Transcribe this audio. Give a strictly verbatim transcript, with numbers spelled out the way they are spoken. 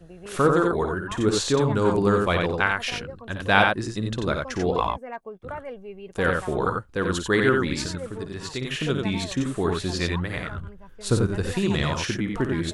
further ordered to a still nobler vital action, and that is intellectual optimism. Therefore, there was greater reason for the distinction of these two forces in man, so that the female should be produced